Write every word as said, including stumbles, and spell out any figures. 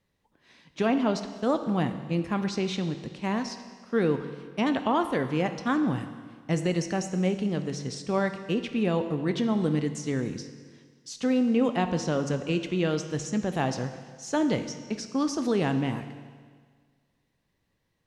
Join host Philip Nguyen in conversation with the cast, crew, and author Viet Thanh Nguyen as they discuss the making of this historic H B O original limited series. Stream new episodes of H B O's The Sympathizer Sundays exclusively on Mac.